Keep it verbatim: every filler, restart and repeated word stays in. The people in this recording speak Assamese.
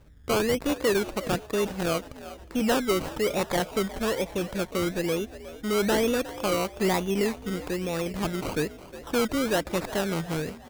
তেনেকে কৰি থকাতকৈ ধৰক কিবা বস্তু এটা শুদ্ধ অশুদ্ধ কৰিবলৈ মোবাইলত কৰক লাগিলেও, কিন্তু মই ভাবিছোঁ সেইটো যথেষ্ট নহয়।